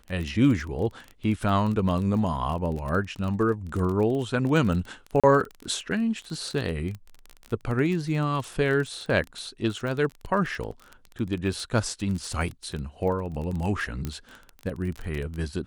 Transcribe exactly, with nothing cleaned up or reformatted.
As usual, he found among the mob a large number of girls and women, for, strange to say, the Parisien fair sex is rather partial to the disgusting sights and horrible emotions that repay a visit